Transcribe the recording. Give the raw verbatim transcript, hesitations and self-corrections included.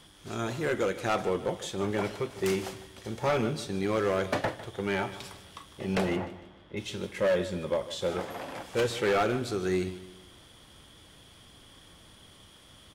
Uh, here I've got a cardboard box, and I'm going to put the components in the order I took them out in the each of the trays in the box. So the first three items are the